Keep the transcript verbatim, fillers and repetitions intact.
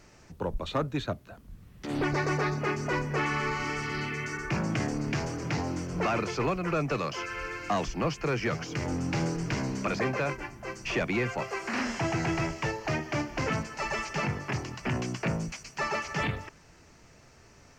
Però passat dissabte. Barcelona noranta-dos. Els nostres jocs. Presenta Xavier Foz.